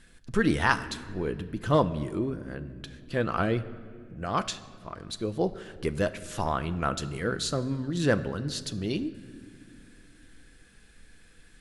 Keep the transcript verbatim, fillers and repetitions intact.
The pretty hat would become you, and can I not, if I am skillful, give that fine mountaineer some resemblance to me?